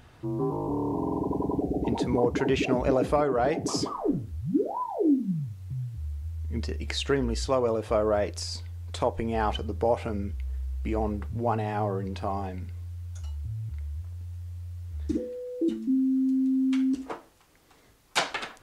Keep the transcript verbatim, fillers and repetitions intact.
into more traditional L F O rates, into extremely slow L F O rates, topping out at the bottom beyond one hour in time.